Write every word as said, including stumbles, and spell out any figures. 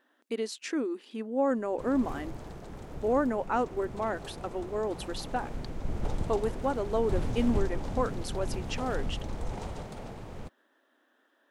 It is true he wore no ermine, bore no outward marks of a world's respect, but with what a load of inward importance was he charged?